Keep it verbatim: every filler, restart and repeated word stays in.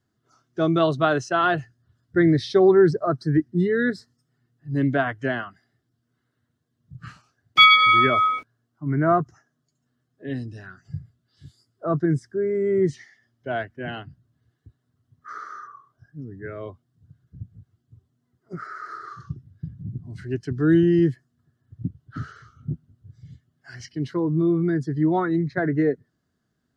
Dumbbells by the side. Bring the shoulders up to the ears and then back down. Here we go. Coming up and down. Up and squeeze, back down. Here we go. Don't forget to breathe. Nice controlled movements. If you want, you can try to get